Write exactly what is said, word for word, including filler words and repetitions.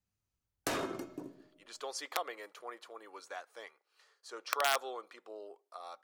you just don't see coming, and twenty twenty was that thing. So travel and people uh,